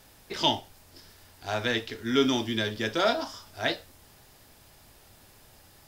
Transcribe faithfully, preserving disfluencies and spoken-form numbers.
écran avec le nom du navigateur, ouais.